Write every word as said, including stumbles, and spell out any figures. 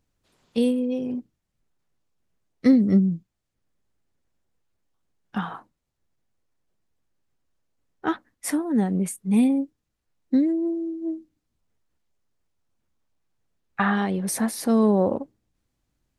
ええ、うんうん。あ、あ、そうなんですね。うーん。ああ、良さそう。